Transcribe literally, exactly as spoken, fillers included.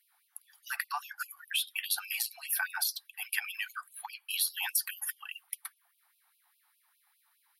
Like other cougars, it is amazingly fast and can maneuver quite easily and skillfully.